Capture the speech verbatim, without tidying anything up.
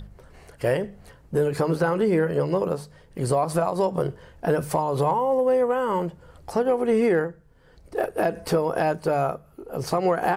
Okay? Then it comes down to here, and you'll notice exhaust valve's open, and it follows all the way around, clear over to here, at, at, till, at uh, somewhere